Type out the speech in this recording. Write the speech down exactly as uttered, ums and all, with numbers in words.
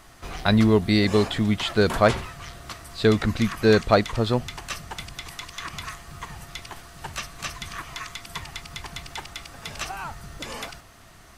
and you will be able to reach the pipe. So complete the pipe puzzle.